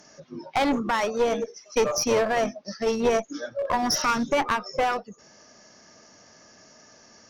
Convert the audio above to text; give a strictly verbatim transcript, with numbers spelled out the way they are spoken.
Elle bâillait, s'étirait, riait, consentait à faire du